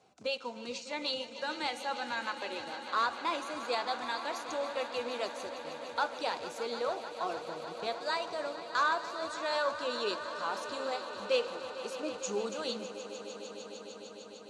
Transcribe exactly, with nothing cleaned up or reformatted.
देखो मिश्रण एकदम ऐसा बनाना पड़ेगा। आप ना इसे ज्यादा बनाकर स्टोर करके भी रख सकते हैं। अब क्या, इसे लो और बॉडी पे अप्लाई करो। आप सोच रहे हो कि ये खास क्यों है? देखो इसमें जो जो